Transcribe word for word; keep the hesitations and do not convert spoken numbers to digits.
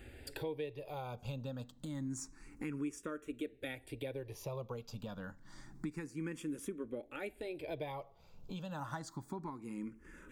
COVID uh, pandemic ends and we start to get back together to celebrate together. Because you mentioned the Super Bowl. I think about even at a high school football game,